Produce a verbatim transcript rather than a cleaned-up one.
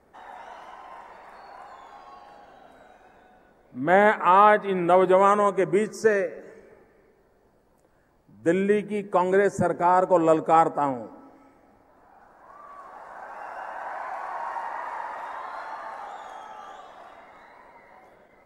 मैं आज इन नौजवानों के बीच से दिल्ली की कांग्रेस सरकार को ललकारता हूं।